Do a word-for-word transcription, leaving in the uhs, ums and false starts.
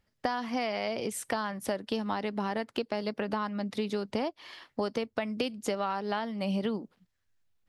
ता है इसका आंसर कि हमारे भारत के पहले प्रधानमंत्री जो थे वो थे पंडित जवाहरलाल नेहरू।